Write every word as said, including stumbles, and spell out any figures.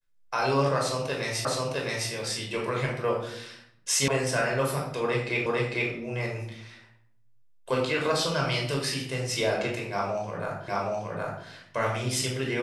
Algo de razón tenés, razón tenés, sí o sí. Yo, por ejemplo, si pensar en los factores que, que unen cualquier razonamiento existencial que tengamos, ¿verdad? Tengamos, ¿verdad? Para mí siempre llego